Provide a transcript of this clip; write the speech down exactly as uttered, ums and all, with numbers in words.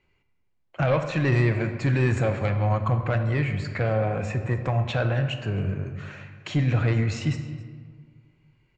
Alors, tu les, tu les as vraiment accompagnés jusqu'à... C'était ton challenge de qu'ils réussissent.